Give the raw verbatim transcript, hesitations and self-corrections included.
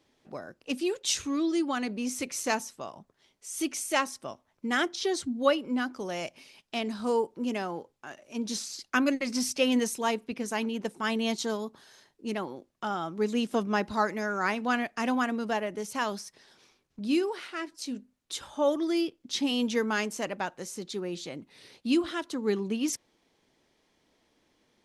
work. If you truly want to be successful, successful, not just white knuckle it and hope, you know, uh, and just, I'm going to just stay in this life because I need the financial, you know, uh, relief of my partner, or I want to, I don't want to move out of this house. You have to totally change your mindset about the situation. You have to release